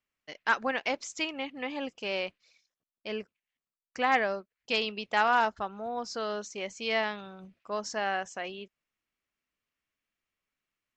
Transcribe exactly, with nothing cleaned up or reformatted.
Eh, Ah, bueno, Epstein es- no es el que, el, claro, que invitaba a famosos y hacían cosas ahí.